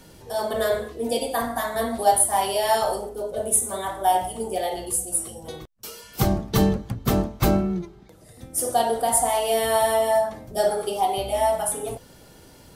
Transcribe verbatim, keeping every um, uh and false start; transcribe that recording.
menjadi tantangan buat saya untuk lebih semangat lagi menjalani bisnis ini. Suka duka saya gabung di Haneda pastinya